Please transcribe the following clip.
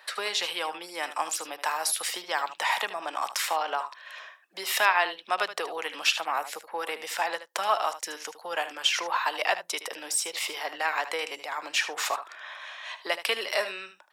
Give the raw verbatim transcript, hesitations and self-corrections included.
تواجه يومياً أنظمة تعسفية عم تحرمها من أطفالها بفعل، ما بدي أقول المجتمع الذكوري، بفعل الطاقة الذكورة المجروحة اللي أدت إنه يصير فيها اللا عدالة اللي عم نشوفها. لكل أم